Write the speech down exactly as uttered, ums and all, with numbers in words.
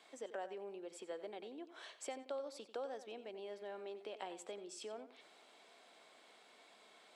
del Radio Universidad de Nariño. Sean todos y todas bienvenidas nuevamente a esta emisión